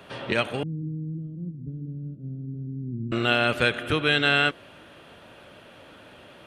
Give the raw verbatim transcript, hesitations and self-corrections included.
يقولون ربنا آمنا فاكتبنا